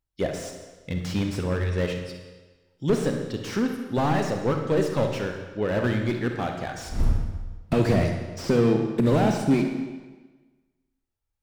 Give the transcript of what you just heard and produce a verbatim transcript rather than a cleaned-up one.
Yes, in teams and organizations. Listen to Truth, Lies, and Workplace Culture wherever you get your podcasts. Okay, so in the last week,